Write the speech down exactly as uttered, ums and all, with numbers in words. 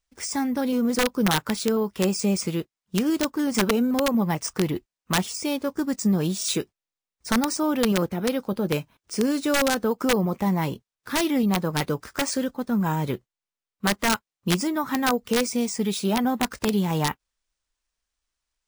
クサンドリウム属の赤潮を形成する有毒ウザウェンモウモが作る麻痺性毒物の一種。その藻類を食べることで通常は毒を持たない貝類などが毒化することがある。また、水の花を形成するシアノバクテリアや